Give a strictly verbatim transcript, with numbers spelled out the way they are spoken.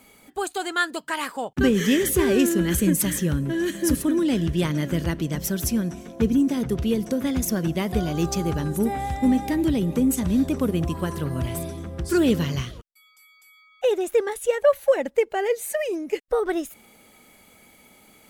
Puesto de mando, carajo. Belleza es una sensación. Su fórmula liviana de rápida absorción le brinda a tu piel toda la suavidad de la leche de bambú, humectándola intensamente por veinticuatro horas. Pruébala. Eres demasiado fuerte para el swing. Pobres.